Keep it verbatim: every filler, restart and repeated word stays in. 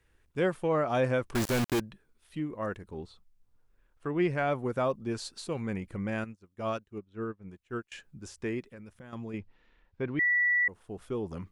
Therefore I have presented few articles. For we have without this so many commands of God to observe in the church, the state, and the family, that we fulfill them.